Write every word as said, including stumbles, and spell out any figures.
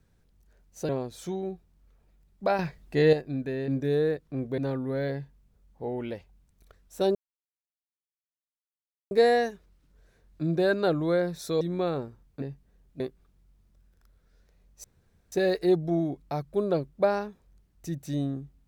Su ɓah ke nde-nde ngbena luwe hole ge nde na luwe so ima se ebu akunda kpah titi.